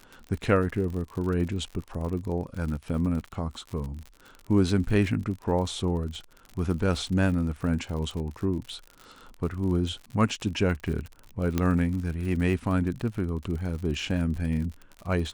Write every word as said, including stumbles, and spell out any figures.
the character of a courageous but prodigal and effeminate coxcomb, who is impatient to cross swords with the best men in the French household troops, but who is much dejected by learning that he may find it difficult to have his champagne iced